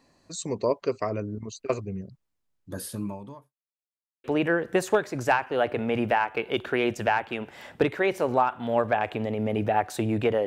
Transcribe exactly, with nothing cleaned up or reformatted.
بس متوقف على المستخدم يعني. بس الموضوع bleeder. This works exactly like a midi vac. It, it creates vacuum, but it creates a lot more vacuum than a midi vac, so you get a